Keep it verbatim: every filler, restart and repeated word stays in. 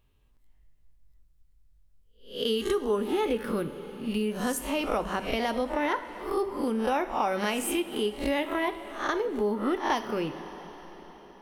এইটো বঢ়িয়া দেখোন! দীৰ্ঘস্থায়ী প্ৰভাৱ পেলাব পৰা খুব সুন্দৰ ফৰ্মাইচীৰ কে'ক তৈয়াৰ কৰাত আমি বহুত পাকৈত।